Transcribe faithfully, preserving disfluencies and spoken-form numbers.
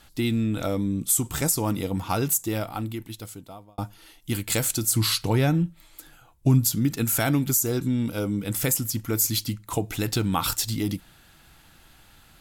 den ähm, Suppressor an ihrem Hals, der angeblich dafür da war, ihre Kräfte zu steuern. Und mit Entfernung desselben ähm, entfesselt sie plötzlich die komplette Macht, die ihr die